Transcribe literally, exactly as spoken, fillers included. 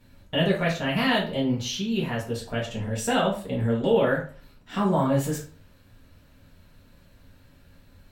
Another question I had, and she has this question herself in her lore, how long is this